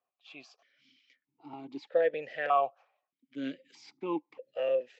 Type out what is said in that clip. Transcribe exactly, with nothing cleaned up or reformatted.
she's uh, describing how the scope of